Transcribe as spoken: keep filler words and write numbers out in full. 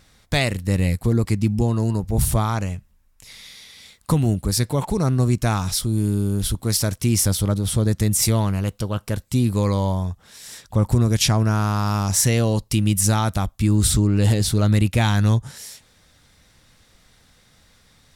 perdere quello che di buono uno può fare. Comunque, se qualcuno ha novità su, su quest'artista, sulla sua detenzione, ha letto qualche articolo, qualcuno che ha una S E O ottimizzata più sul, sull'americano,